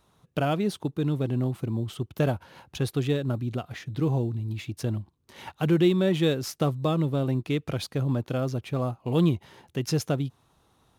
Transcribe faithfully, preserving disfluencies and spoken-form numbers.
Právě skupinu vedenou firmou Subterra, přestože nabídla až druhou nejnižší cenu. A dodejme, že stavba nové linky pražského metra začala loni. Teď se staví